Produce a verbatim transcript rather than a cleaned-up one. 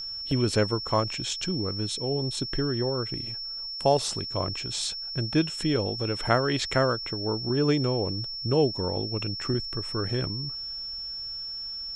He was ever conscious, too, of his own superiority, falsely conscious, and did feel that if Harry's character were really known, no girl would in truth prefer him.